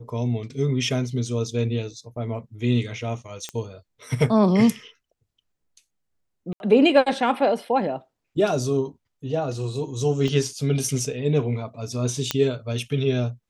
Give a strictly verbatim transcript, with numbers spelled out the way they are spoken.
kommen und irgendwie scheint es mir so, als wären die jetzt auf einmal weniger Schafe als vorher. Mhm. Weniger Schafe als vorher. Ja, also, ja, also so, so wie ich es zumindest in Erinnerung habe. Also als ich hier, weil ich bin hier